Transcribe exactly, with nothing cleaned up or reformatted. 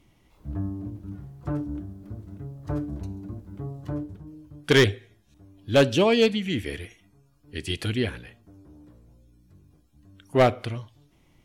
tre. La gioia di vivere. Editoriale. quattro.